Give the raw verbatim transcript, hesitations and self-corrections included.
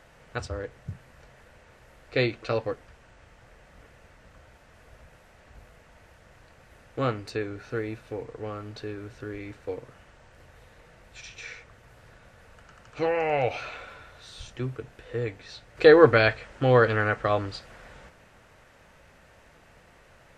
That's alright. Okay, teleport. One, two, three, four. One, two, three, four. Oh, stupid pigs. Okay, we're back. More internet problems.